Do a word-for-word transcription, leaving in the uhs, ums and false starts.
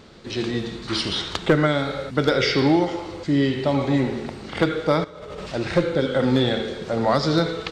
جديد بسوسة. كما بدأ الشروع في تنظيم خطة الخطة الأمنية المعززة